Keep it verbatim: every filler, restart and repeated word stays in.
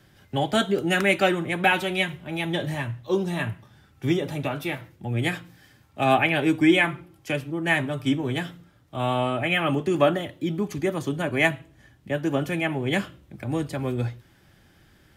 Nó tất lượng ngang me cây luôn, em bao cho anh em, anh em nhận hàng, ưng hàng, ví nhận thanh toán cho em mọi người nhá. À, anh nào yêu quý em cho em nút like đăng ký mọi người nhá. À, anh em là muốn tư vấn đấy, inbox trực tiếp vào số điện thoại của em để em tư vấn cho anh em mọi người nhá. Em cảm ơn chào mọi người.